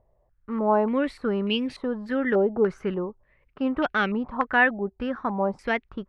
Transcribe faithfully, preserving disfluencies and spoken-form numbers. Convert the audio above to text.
মই মোৰ ছুইমিং ছ্যুটযোৰ লৈ গৈছিলোঁ কিন্তু আমি থকাৰ গোটেই সময়ছোৱাত ঠিক